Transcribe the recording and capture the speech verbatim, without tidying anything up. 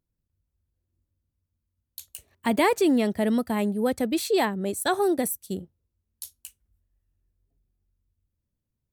A dajin Yankari muka hangi wata bishiya mai tsahon gaske.